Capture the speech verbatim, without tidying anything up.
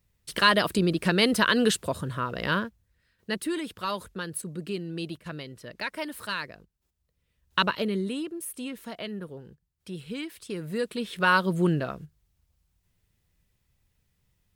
ich gerade auf die Medikamente angesprochen habe, ja. Natürlich braucht man zu Beginn Medikamente, gar keine Frage. Aber eine Lebensstilveränderung, die hilft hier wirklich wahre Wunder.